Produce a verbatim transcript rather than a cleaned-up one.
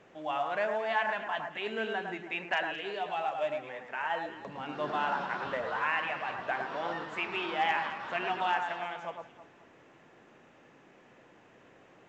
jugadores voy a repartirlos en las distintas ligas, para la perimetral, mando para la Candelaria, para el Tancón, sí, pilla, eso es lo que hacemos nosotros.